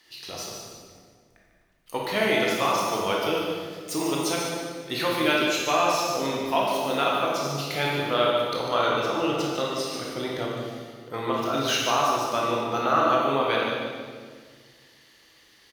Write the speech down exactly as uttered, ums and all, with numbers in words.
Klasse. Okay, das war's für heute zum Rezept. Ich hoffe, ihr hattet Spaß und braucht es mal nach, falls ihr es nicht kennt, oder guckt auch mal das andere Rezept an, das ich euch verlinkt habe. Ähm, Macht alles Spaß, das Ban- Bananenaroma werden